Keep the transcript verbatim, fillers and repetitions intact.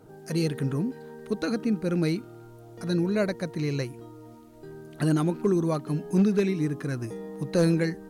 அறிய இருக்கின்றோம். புத்தகத்தின் பெருமை அதன் உள்ளடக்கத்தில் இல்லை, அது நமக்குள் உருவாக்கும் உந்துதலில் இருக்கிறது. புத்தகங்கள்